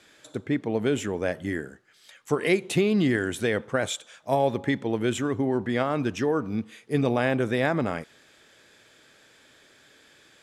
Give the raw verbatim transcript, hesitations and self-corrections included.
the people of Israel that year. For eighteen years they oppressed all the people of Israel who were beyond the Jordan in the land of the Ammonites.